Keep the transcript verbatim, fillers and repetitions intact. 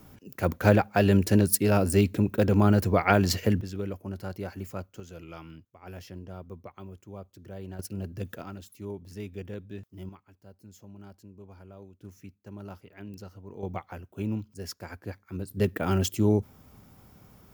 ካብ ካልእ ዓለም ተነፂላ ዘይክም ቀደማነት በዓል ዝሕል ብዝበለ ኩነታት ያሕሊፋቶ ዘላ በዓል ኣሸንዳ በብዓመቱ ኣብ ትግራይ ናጽነት ደቂ ኣንስትዮ ብዘይ ገደብ ንመዓልታትን ሰሙናትን ብባህላዊ ትውፊት ተመላኺዐን ዘኽብርኦ በዓል ኮይኑ ዘስካሕክሕ ዓመፅ ደቂ ኣንስትዮ